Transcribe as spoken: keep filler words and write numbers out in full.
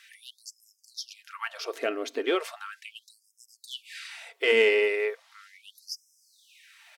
traballo social no exterior, fundamentalmente. Eh,